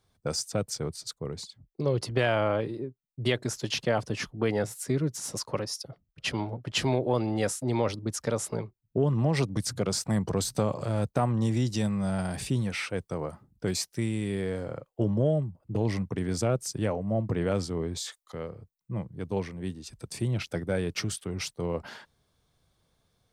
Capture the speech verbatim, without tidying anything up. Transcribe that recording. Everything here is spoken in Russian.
ассоциация вот со скоростью. Ну, у тебя бег из точки А в точку Б не ассоциируется со скоростью? Почему, Почему он не, не может быть скоростным? Он может быть скоростным, просто э, там не виден э, финиш этого. То есть ты умом должен привязаться, я умом привязываюсь к... Ну, я должен видеть этот финиш, тогда я чувствую, что